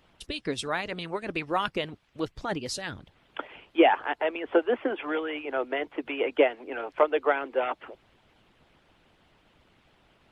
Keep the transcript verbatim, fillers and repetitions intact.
speakers, right? I mean, we're going to be rocking with plenty of sound. Yeah, I mean, so this is really, you know, meant to be, again, you know, from the ground up.